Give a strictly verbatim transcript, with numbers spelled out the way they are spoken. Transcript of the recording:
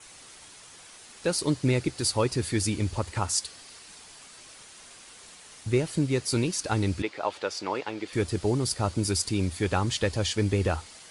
Das und mehr gibt es heute für Sie im Podcast. Werfen wir zunächst einen Blick auf das neu eingeführte Bonuskartensystem für Darmstädter Schwimmbäder.